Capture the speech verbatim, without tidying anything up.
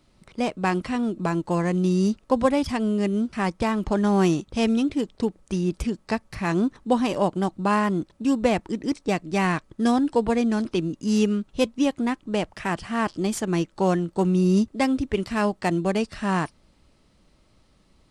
และบางครั้งบางกรณีก็บ่ได้ทางเงินค่าจ้างพอน้อยแถมยังถูกทุบตีถูกกักขังบ่ให้ออกนอกบ้านอยู่แบบอึดๆอยากๆนอนก็บ่ได้นอนเต็มอิ่มเฮ็ดเวียกหนักแบบขาดทาสในสมัยก่อนก็มีดังที่เป็นข่าวกันบ่ได้ขาด